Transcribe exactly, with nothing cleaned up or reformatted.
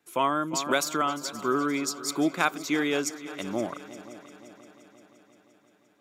farms, restaurants, breweries, school cafeterias, and more.